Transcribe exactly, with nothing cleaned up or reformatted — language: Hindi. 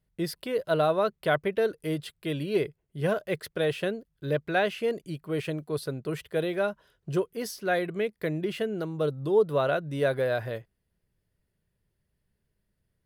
इसके अलावा कैपिटल एच के लिए, यह एक्सप्रेशन लैप्लाशियन इक्वेशन को संतुष्ट करेगा जो इस स्लाइड में कंडीशन नंबर दो द्वारा दिया गया है।